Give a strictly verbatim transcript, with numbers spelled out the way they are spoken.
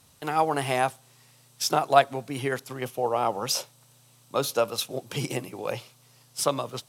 an hour and a half. It's not like we'll be here three or four hours. Most of us won't be anyway. Some of us